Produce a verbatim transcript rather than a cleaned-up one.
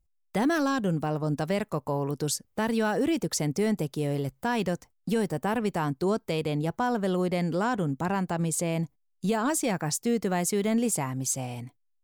Tämä laadunvalvontaverkkokoulutus tarjoaa yrityksen työntekijöille taidot, joita tarvitaan tuotteiden ja palveluiden laadun parantamiseen ja asiakastyytyväisyyden lisäämiseen.